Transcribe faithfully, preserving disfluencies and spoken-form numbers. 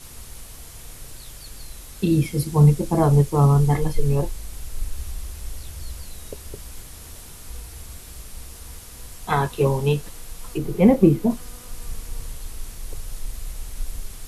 ¿Y se supone que para dónde te va a mandar la señora? Ah, qué bonito. ¿Y tú tienes visa?